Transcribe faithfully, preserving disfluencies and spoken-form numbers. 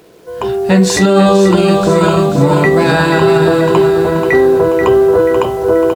and slowly grow more round.